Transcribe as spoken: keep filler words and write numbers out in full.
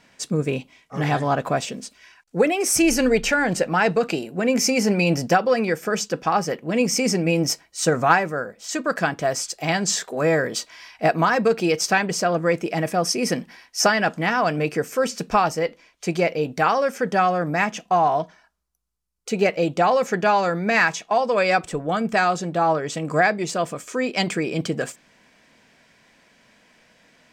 this movie, and okay. I have a lot of questions. Winning season returns at MyBookie. Winning season means doubling your first deposit. Winning season means Survivor, Super Contests, and Squares. At MyBookie, it's time to celebrate the N F L season. Sign up now and make your first deposit to get a dollar-for-dollar match all to get a dollar-for-dollar match all the way up to one thousand dollars and grab yourself a free entry into the